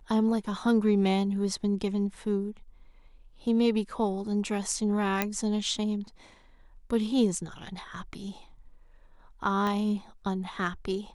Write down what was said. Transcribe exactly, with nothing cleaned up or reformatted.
I am like a hungry man who has been given food. He may be cold and dressed in rags and ashamed, but he is not unhappy. I, unhappy,